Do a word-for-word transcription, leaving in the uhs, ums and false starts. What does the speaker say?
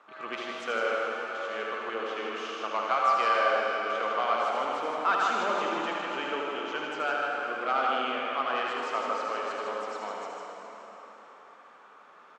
Ich rówieśnicy pakują się już na wakacje, żeby się opalać w słońcu, a ci młodzi ludzie, którzy idą w pielgrzymce, wybrali Pana Jezusa za swoje wschodzące słońce.